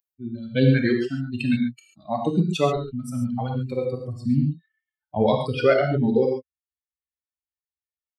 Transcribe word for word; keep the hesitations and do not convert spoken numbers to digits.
الباينري اوبشن دي كانت اعتقد شهرت مثلا من حوالي ثلاث اربع سنين او اكتر شويه قبل موضوع